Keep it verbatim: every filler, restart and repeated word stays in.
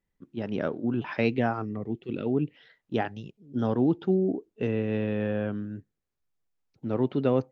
يعني اقول حاجة عن ناروتو الاول. يعني ناروتو آم، ناروتو دوت